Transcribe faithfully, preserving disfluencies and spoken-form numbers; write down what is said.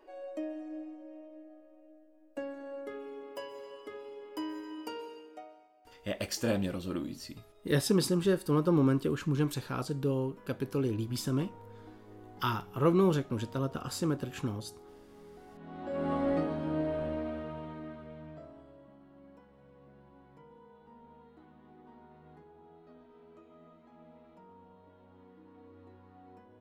je extrémně rozhodující. Já si myslím, že v tomto momentě už můžeme přecházet do kapitoly Líbí se mi a rovnou řeknu, že tahleta asymetričnost